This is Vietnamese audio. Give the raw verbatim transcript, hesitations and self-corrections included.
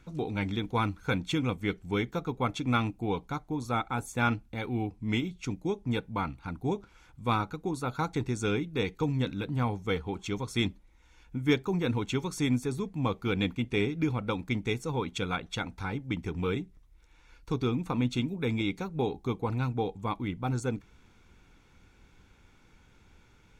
các bộ ngành liên quan khẩn trương làm việc với các cơ quan chức năng của các quốc gia a sê an, e u, Mỹ, Trung Quốc, Nhật Bản, Hàn Quốc và các quốc gia khác trên thế giới để công nhận lẫn nhau về hộ chiếu vaccine. Việc công nhận hộ chiếu vaccine sẽ giúp mở cửa nền kinh tế, đưa hoạt động kinh tế xã hội trở lại trạng thái bình thường mới. Thủ tướng Phạm Minh Chính cũng đề nghị các bộ, cơ quan ngang bộ và Ủy ban nhân dân